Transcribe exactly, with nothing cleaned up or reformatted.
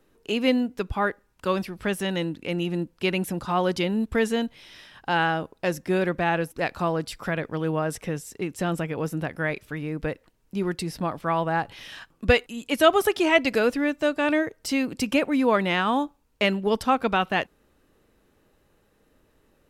even the part going through prison and, and even getting some college in prison, uh, as good or bad as that college credit really was, because it sounds like it wasn't that great for you, but you were too smart for all that. But it's almost like you had to go through it though, Gunnar, to, to get where you are now. And we'll talk about that.